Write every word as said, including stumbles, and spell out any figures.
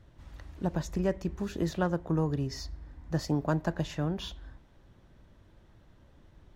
La pastilla tipus és la de color gris, de cinquanta caixons,